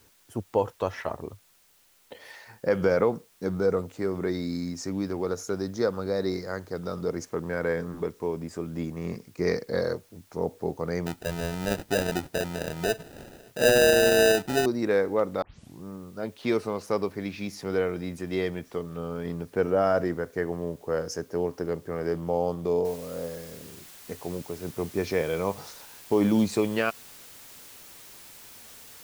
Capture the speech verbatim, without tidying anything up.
supporto a Charles. È vero, è vero, anch'io avrei seguito quella strategia, magari anche andando a risparmiare un bel po' di soldini, che eh, purtroppo con Hamilton ne stiamo risparmiando. Eh, ti devo dire, guarda, mh, anch'io sono stato felicissimo della notizia di Hamilton in Ferrari, perché comunque sette volte campione del mondo, eh, è comunque sempre un piacere, no? Poi lui sognava